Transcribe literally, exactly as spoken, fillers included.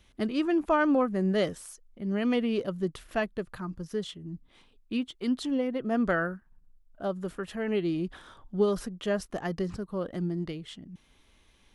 And even far more than this, in remedy of the defective composition, each interrelated member of the fraternity will suggest the identical emendation.